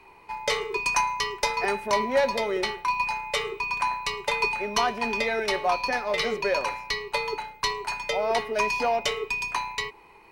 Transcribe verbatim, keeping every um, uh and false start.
And from here going, imagine hearing about ten of these bells, all playing short